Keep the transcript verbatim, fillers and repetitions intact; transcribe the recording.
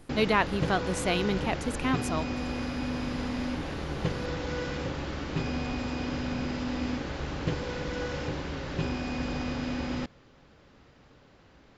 No doubt he felt the same and kept his counsel.